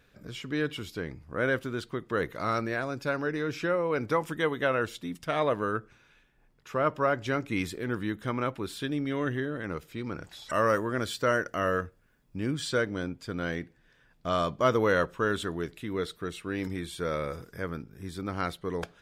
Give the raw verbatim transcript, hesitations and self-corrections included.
This should be interesting right after this quick break on the Island Time Radio Show. And don't forget, we got our Steve Tolliver, Trop Rock Junkies interview coming up with Cindy Muir here in a few minutes. All right, we're going to start our new segment tonight. Uh, by the way, our prayers are with Key West Chris Ream. He's uh, having he's in the hospital.